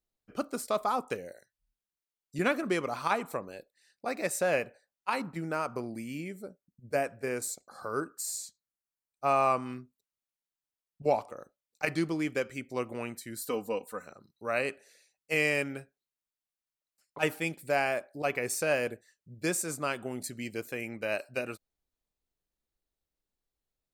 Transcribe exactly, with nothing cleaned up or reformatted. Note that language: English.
put the stuff out there. You're not going to be able to hide from it. Like I said, I do not believe that this hurts um, Walker. I do believe that people are going to still vote for him, right? And I think that, like I said, this is not going to be the thing that that is